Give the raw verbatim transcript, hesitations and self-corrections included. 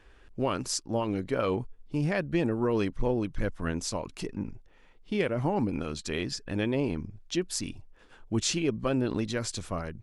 Once, long ago, he had been a roly-poly pepper and salt kitten. He had a home in those days and a name, Gypsy, which he abundantly justified.